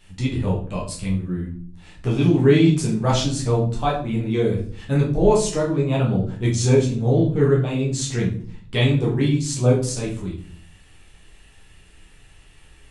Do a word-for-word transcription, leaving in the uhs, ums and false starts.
did help Dot's kangaroo. The little reeds and rushes held tightly in the earth, and the poor struggling animal, exerting all her remaining strength, gained the reedy slope safely.